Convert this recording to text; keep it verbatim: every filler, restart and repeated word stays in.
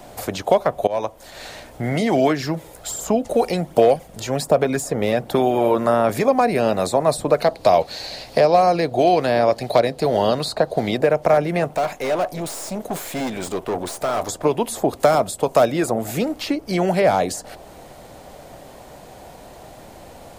de Coca-Cola, miojo, suco em pó de um estabelecimento na Vila Mariana, zona sul da capital. Ela alegou, né, ela tem quarenta e um anos, que a comida era para alimentar ela e os cinco filhos, doutor Gustavo. Os produtos furtados totalizam vinte e um reais.